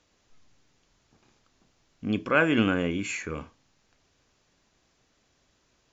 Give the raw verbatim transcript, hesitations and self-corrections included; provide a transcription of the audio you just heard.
неправильное еще